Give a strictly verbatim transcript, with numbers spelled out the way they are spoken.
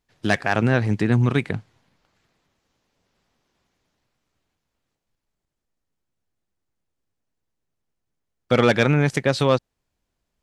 La carne de Argentina es muy rica. Pero la carne en este caso va,